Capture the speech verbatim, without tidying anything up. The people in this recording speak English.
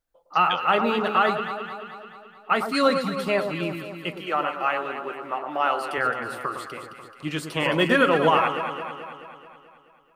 I, I mean, I I feel like you can't leave Icky on an island with Myles Garrett in his first game. You just can't. And they did it a lot.